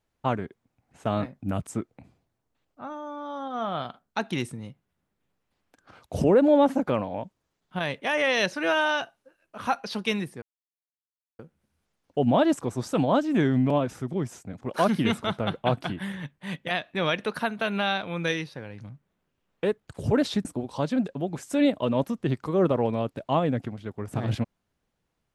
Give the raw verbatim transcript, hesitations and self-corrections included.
春、さん、はい。夏。ああ、秋ですね。これもまさかの。はい。いやいやいや、それは、は、初見ですよ。お、マジっすか？そしたらマジでうまい。すごいっすね。これ秋ですか？多分秋。いや、でも割と簡単な問題でしたから、今。え、これ知ってますか？僕初めて、僕普通に、あ、夏って引っかかるだろうなって安易な気持ちでこれはい。探しました。